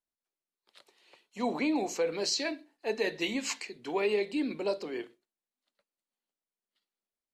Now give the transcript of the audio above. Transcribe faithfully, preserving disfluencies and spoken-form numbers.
Yugi ufarmasyan ad d-yefk ddwa-agi mebla ṭṭbib.